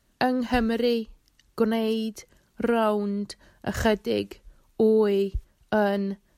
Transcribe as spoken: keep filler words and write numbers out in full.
Yng Nghymru, gwneud rownd ychydig wy yn